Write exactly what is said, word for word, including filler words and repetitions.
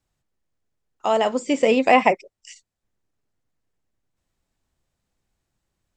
اه لا بصي، سيء في اي حاجه.